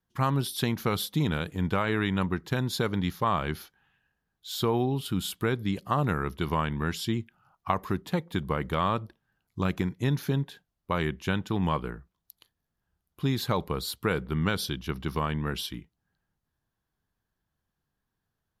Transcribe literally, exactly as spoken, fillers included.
promised Saint Faustina in diary number ten seventy-five, "Souls who spread the honor of divine mercy are protected by God like an infant by a gentle mother." Please help us spread the message of divine mercy.